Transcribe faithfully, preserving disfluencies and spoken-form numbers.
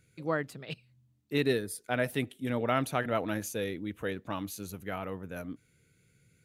big word to me. It is. And I think, you know, what I'm talking about when I say we pray the promises of God over them,